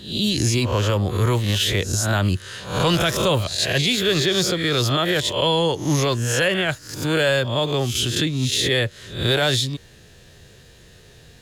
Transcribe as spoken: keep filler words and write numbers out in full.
i z jej poziomu również się z nami kontaktować. A dziś będziemy sobie rozmawiać o urządzeniach, które mogą przyczynić się wyraźnie